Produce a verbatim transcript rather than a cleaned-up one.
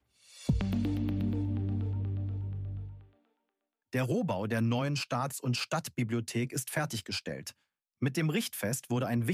Der Rohbau der neuen Staats- und Stadtbibliothek ist fertiggestellt. Mit dem Richtfest wurde ein